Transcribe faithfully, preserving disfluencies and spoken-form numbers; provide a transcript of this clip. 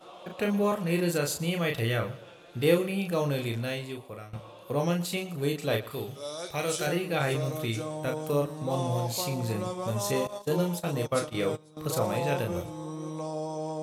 September नैरोजा स्नि मायथाइयाव, देवनि गावनो लिरनाय जिउखौरां र'मान्सिंग विथ लाइफखौ भारतारि गाहाय मन्त्रि डाक्टर मनमोहन सिंहजों मोनसे जोनोम साननि पार्टियाव फोसावनाय जादोंमोन।